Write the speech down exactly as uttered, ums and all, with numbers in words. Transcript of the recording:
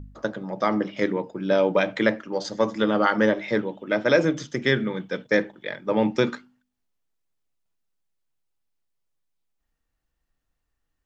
المطاعم الحلوة كلها وبأكلك الوصفات اللي أنا بعملها الحلوة كلها، فلازم تفتكرني وأنت بتاكل، يعني ده منطقي.